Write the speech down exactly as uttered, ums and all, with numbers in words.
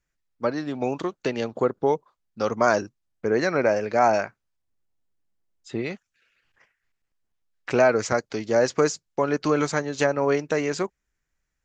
Marilyn Monroe tenía un cuerpo normal, pero ella no era delgada, ¿sí? Claro, exacto. Y ya después, ponle tú en los años ya noventa y eso,